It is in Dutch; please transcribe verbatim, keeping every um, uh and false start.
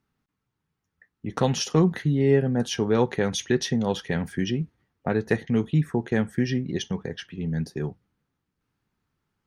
Je kan stroom creëren met zowel kernsplitsing als kernfusie, maar de technologie voor kernfusie is nog experimenteel.